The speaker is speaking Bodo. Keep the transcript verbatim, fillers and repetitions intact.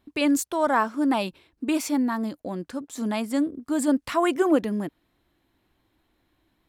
पेन स्ट'रआ होनाय बेसेन नाङै अनथोब जुनायजों गोजोनथावै गोमोदोंमोन।